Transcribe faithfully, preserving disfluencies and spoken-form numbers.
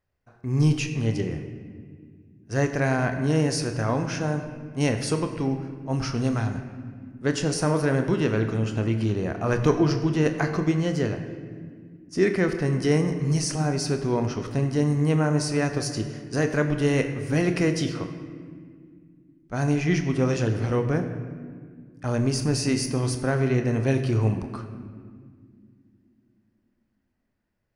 nič nedeje. Zajtra nie je svätá omša, nie, v sobotu omšu nemáme. Večer samozrejme bude veľkonočná vigília, ale to už bude akoby nedeľa. Cirkev v ten deň neslávi svätú omšu, v ten deň nemáme sviatosti, zajtra bude veľké ticho. Pán Ježiš bude ležať v hrobe, ale my sme si z toho spravili jeden veľký humbuk.